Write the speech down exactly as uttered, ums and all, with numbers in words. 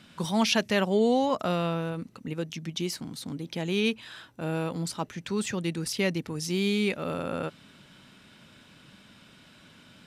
Grand Châtellerault, euh, comme les votes du budget sont, sont décalés, euh, on sera plutôt sur des dossiers à déposer. Euh